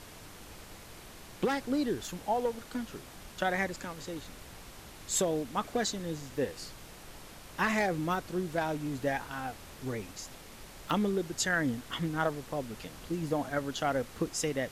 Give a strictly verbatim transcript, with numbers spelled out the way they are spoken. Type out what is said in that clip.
Black leaders from all over the country try to have this conversation. So my question is this. I have my three values that I've raised. I'm a libertarian. I'm not a Republican. Please don't ever try to put say that